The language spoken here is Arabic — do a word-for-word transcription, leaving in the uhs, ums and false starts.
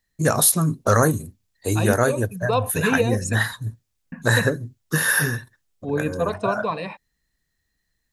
هي اصلا ري، هي ايوه ري فعلا في بالظبط، هي الحقيقه. نفسك. واتفرجت برضو على يحيى